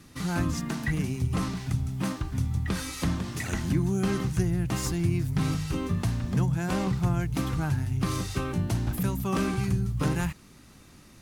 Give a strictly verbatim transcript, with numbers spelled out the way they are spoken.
price to pay. But you were there to save me. Know how hard you tried. I fell for you, but I